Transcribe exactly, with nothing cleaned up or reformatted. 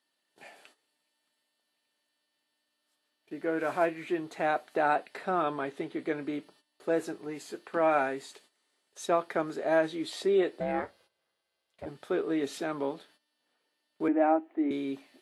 If you go to hydrogen tap dot com, I think you're going to be pleasantly surprised. The cell comes as you see it there, completely assembled, without the